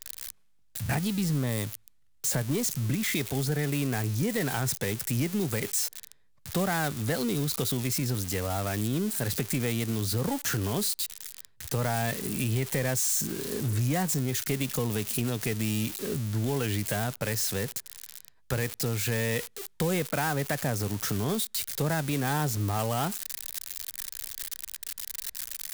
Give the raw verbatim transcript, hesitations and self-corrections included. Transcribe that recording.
radi by sme sa dnes bližšie pozreli na jeden aspekt, jednu vec, ktorá veľmi úzko súvisí so vzdelávaním, respektíve jednu zručnosť, ktorá je teraz viac než kedykoľvek inokedy dôležitá pre svet, pretože to je práve taká zručnosť, ktorá by nás mala